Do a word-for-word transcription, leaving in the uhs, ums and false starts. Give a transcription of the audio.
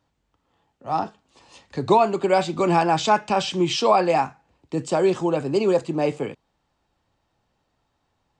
Right? Kagon, look at Rashi, Gon hanashat tashmisho alea, the tzarich ulef, and then he would have to mefer it.